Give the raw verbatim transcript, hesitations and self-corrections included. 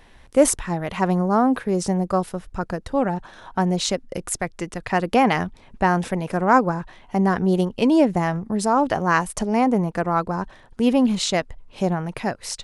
This pirate, having long cruised in the Gulf of Pacatora on the ship expected to Cartagena, bound for Nicaragua, and not meeting any of them, resolved at last to land in Nicaragua, leaving his ship hid on the coast.